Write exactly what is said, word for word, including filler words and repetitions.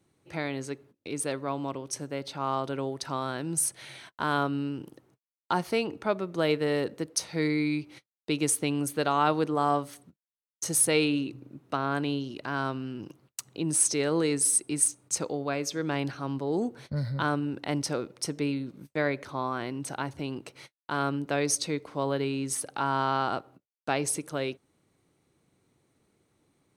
parent is a is a role model to their child at all times. Um, I think probably the the two biggest things that I would love to see Barney um, instill is is to always remain humble mm-hmm. um, and to to be very kind. I think um, those two qualities are basically